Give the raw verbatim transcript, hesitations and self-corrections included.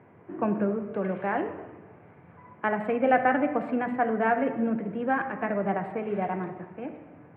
con producto local. A las seis de la tarde, cocina saludable y nutritiva a cargo de Araceli y de Aramar Café.